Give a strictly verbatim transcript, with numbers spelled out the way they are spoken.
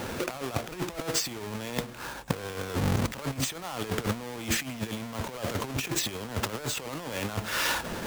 alla preparazione eh, tradizionale per noi figli dell'Immacolata Concezione attraverso la novena